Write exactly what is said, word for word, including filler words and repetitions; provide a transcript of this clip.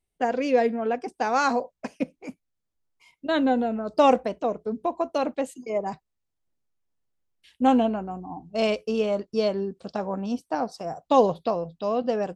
está arriba y no la que está abajo. No, no, no, no, torpe, torpe, un poco torpe sí era. No, no, no, no, no. Eh, y el, y el protagonista, o sea, todos, todos, todos de verdad.